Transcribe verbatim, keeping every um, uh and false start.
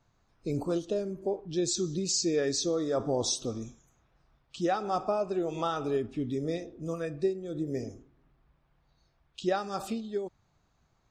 In quel tempo Gesù disse ai suoi apostoli: «Chi ama padre o madre più di me non è degno di me. Chi ama figlio